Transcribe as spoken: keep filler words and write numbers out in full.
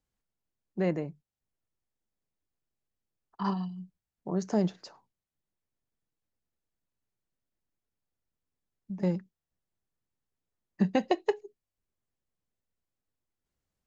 네네. 아, 원슈타인 좋죠. 네.